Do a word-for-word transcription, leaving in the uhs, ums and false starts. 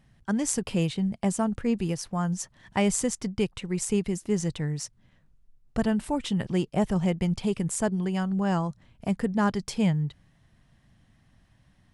On this occasion, as on previous ones, I assisted Dick to receive his visitors, but unfortunately Ethel had been taken suddenly unwell and could not attend.